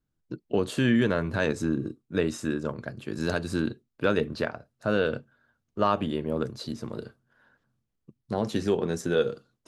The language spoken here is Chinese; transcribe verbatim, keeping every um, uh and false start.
我去越南，它也是类似的这种感觉，只是它就是比较廉价，它的拉比也没有冷气什么的。然后其实我那次的